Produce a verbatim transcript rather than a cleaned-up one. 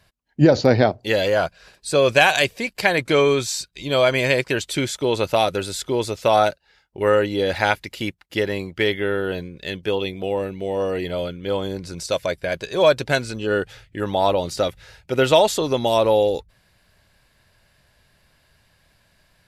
Yes, I have. Yeah, yeah. So that, I think, kind of goes, you know, I mean, I think there's two schools of thought. There's the schools of thought where you have to keep getting bigger and, and building more and more, you know, and millions and stuff like that. Well, it depends on your, your model and stuff. But there's also the model